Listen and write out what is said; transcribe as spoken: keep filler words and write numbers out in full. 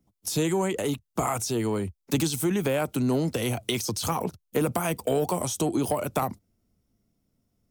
Takeaway er ikke bare takeaway. Det kan selvfølgelig være, at du nogle dage har ekstra travlt, eller bare ikke orker at stå i røg og damp.